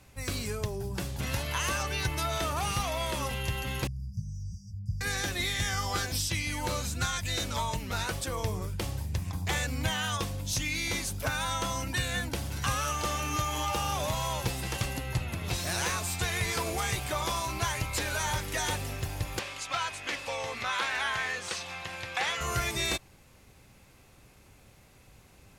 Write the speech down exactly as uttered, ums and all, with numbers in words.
Out in the hall, didn't hear when she was knocking on my door, and now she's pounding on the wall. And I'll stay awake all night till I've got spots before my eyes and ringing.